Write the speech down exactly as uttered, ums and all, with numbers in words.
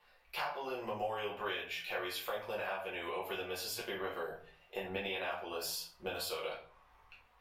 Capelin Memorial Bridge carries Franklin Avenue over the Mississippi River in Minneapolis, Minnesota.